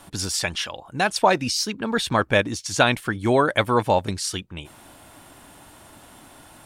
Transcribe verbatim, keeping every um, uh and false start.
is essential, and that's why the Sleep Number smart bed is designed for your ever-evolving sleep needs.